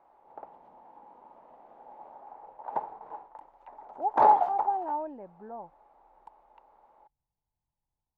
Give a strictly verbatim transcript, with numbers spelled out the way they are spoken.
Woƒe aʋalawo le blɔ.